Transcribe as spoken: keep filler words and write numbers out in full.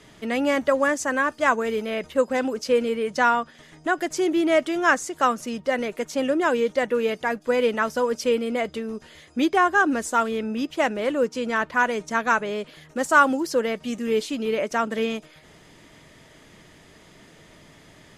နိုင်ငံတဝန်းဆန္ဒပြပွဲတွေနဲ့ဖြိုခွဲမှုအခြေအနေတွေအကြောင်းနောက်ကချင်ပြည်နယ်တွင်းကစစ်ကောင်စီတပ်နဲ့ကချင်လွတ်မြောက်ရေးတပ်တို့ရဲ့တိုက်ပွဲတွေနောက်ဆုံးအခြေအနေနဲ့အတူမီတာကမဆောင်ရင်မီးဖြတ်မယ်လို့ကြေညာထားတဲ့ကြားကပဲမဆောင်ဘူးဆိုတဲ့ပြည်သူတွေရှိနေတဲ့အကြောင်းသတင်း